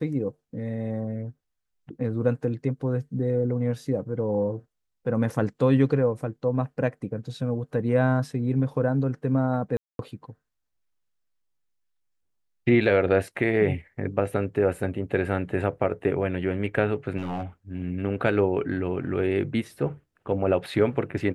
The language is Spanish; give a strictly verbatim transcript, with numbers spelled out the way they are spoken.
seguido eh, eh, durante el tiempo de, de la universidad, pero, pero me faltó, yo creo, faltó más práctica, entonces me gustaría seguir mejorando el tema pedagógico. Sí, la verdad es que es bastante, bastante interesante esa parte. Bueno, yo en mi caso, pues no, nunca lo, lo, lo he visto como la opción porque siento